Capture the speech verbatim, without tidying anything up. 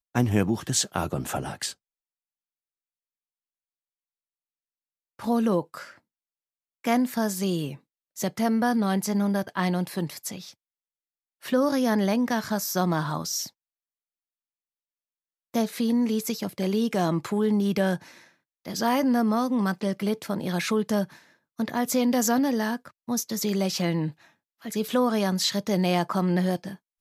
Ein Hörbuch des Argon Verlags. Prolog. Genfer See, September neunzehnhunderteinundfünfzig. Florian Lenkachers Sommerhaus. Delphine ließ sich auf der Liege am Pool nieder, der seidene Morgenmantel glitt von ihrer Schulter, und als sie in der Sonne lag, musste sie lächeln, weil sie Florians Schritte näher kommen hörte.